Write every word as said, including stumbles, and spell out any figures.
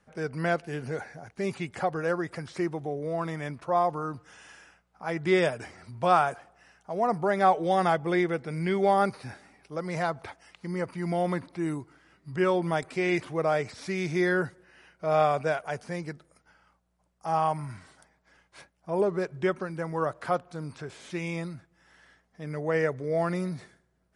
admit, I think he covered every conceivable warning in Proverbs. I did, but I want to bring out one, I believe, at the nuance. Let me have, give me a few moments to build my case, what I see here, uh, that I think it, um, a little bit different than we're accustomed to seeing in the way of warning.